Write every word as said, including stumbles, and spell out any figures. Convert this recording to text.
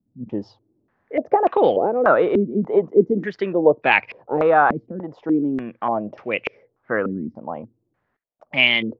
which is it's kind of cool. I don't know. It, it, it, it's interesting to look back. I, uh, I started streaming on Twitch fairly recently, and